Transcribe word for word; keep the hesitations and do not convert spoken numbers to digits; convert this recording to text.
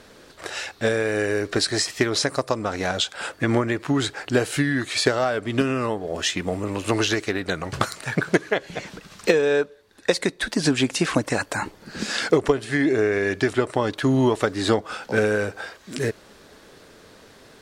Euh, parce que c'était aux cinquante ans de mariage. Mais mon épouse, la fille, qui sera, elle a dit non, non, non, bon, si, bon, donc je dis qu'elle est là, non. euh, Est-ce que tous tes objectifs ont été atteints? Au point de vue euh, développement et tout, enfin disons, euh,